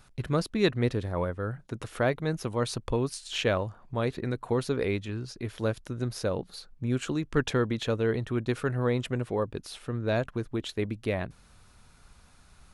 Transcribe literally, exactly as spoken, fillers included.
It must be admitted, however, that the fragments of our supposed shell might, in the course of ages, if left to themselves, mutually perturb each other into a different arrangement of orbits from that with which they began.